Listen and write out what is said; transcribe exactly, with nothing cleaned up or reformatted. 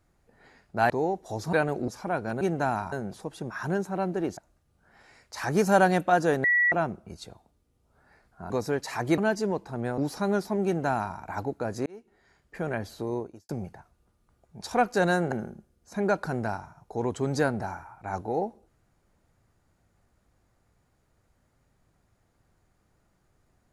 나도 벗어나는 우 살아가는 인다는 수없이 많은 사람들이 자기 사랑에 빠져있는 사람이죠. 그것을 자기 떠나지 못하면 우상을 섬긴다라고까지 표현할 수 있습니다. 철학자는 생각한다, 고로 존재한다 라고